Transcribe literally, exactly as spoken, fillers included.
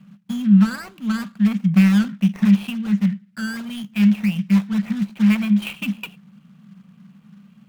Yvonne locked this down because she was an early entry. That was her strategy.